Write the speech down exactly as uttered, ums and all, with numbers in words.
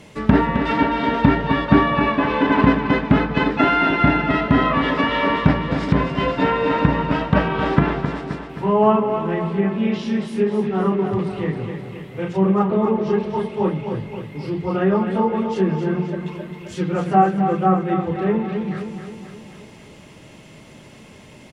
Wołam najwierniejszych synów narodu polskiego, reformatorów Rzeczpospolitej, którzy podającą ojczyznę przywracali do dawnej potęgi i